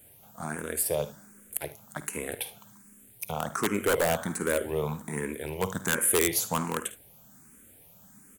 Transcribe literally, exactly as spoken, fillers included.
Uh, and I said, I, I can't. Uh, I couldn't go back into that room and, and look at that face one more time.